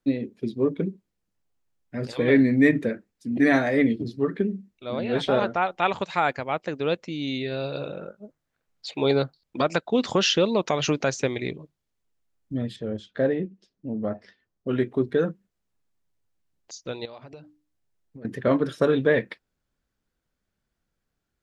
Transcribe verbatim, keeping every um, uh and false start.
إيه، في سبوركل. عايز يا عم تفهمني ان انت تديني على عيني في سبوركل لو يا هي تعال باشا؟ تعال تعال خد حقك، هبعت لك دلوقتي آه، اسمه ايه ده، بعت لك كود، خش يلا وتعالى شوف انت عايز تعمل ايه بقى. ماشي يا باشا، كاريت وبعت لي. قول لي الكود كده. ثانية واحدة. انت كمان بتختار الباك.